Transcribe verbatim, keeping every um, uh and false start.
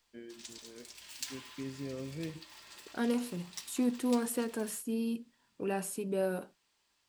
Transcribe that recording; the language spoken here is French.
de, de, de préserver. En effet, surtout en ces temps-ci où la cyber